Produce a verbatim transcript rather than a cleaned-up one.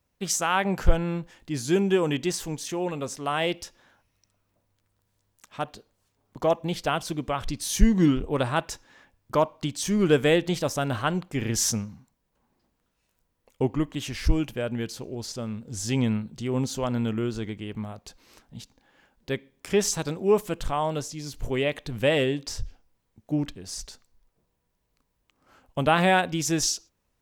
nicht sagen können, die Sünde und die Dysfunktion und das Leid hat Gott nicht dazu gebracht, die Zügel oder hat Gott die Zügel der Welt nicht aus seiner Hand gerissen. O glückliche Schuld werden wir zu Ostern singen, die uns so einen Erlöser gegeben hat. Der Christ hat ein Urvertrauen, dass dieses Projekt Welt gut ist. Und daher dieses